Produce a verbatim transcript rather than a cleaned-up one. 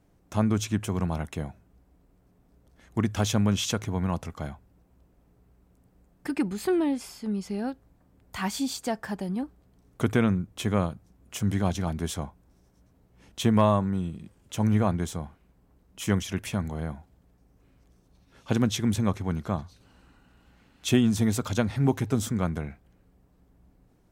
단도직입적으로 말할게요. 우리 다시 한번 시작해보면 어떨까요? 그게 무슨 말씀이세요? 다시 시작하다뇨? 그때는 제가 준비가 아직 안 돼서, 제 마음이 정리가 안 돼서 주영 씨를 피한 거예요. 하지만 지금 생각해보니까 제 인생에서 가장 행복했던 순간들,